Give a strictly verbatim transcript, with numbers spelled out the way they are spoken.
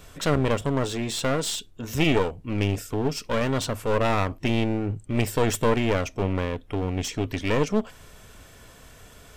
Ξαναμοιραστώ μαζί σας δύο μύθους. Ο ένας αφορά την μυθοϊστορία, ας πούμε, του νησιού της Λέσβου